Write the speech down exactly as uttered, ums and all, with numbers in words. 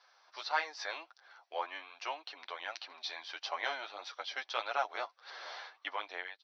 부사인승 원윤종, 김동현, 김진수, 정영유 선수가 출전을 하고요. 이번 대회